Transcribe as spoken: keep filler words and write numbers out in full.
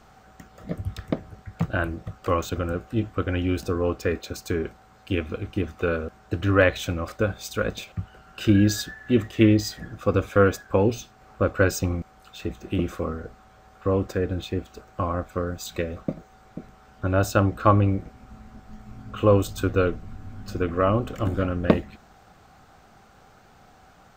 And we're also going to we're going to use the rotate just to give give the the direction of the stretch. Keys, give keys for the first pose by pressing Shift E for rotate and Shift R for scale. And as I'm coming close to the to the ground, I'm gonna make